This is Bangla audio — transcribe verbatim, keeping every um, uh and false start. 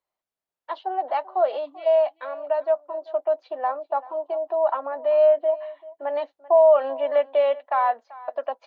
আসলে দেখো এই যে আমরা যখন ছোট ছিলাম তখন কিন্তু আমাদের মানে ফোন রিলেটেড কাজ অতটা